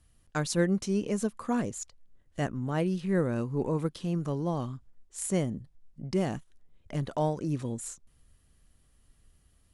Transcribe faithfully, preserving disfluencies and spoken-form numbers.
Our certainty is of Christ, that mighty hero who overcame the law, sin, death, and all evils.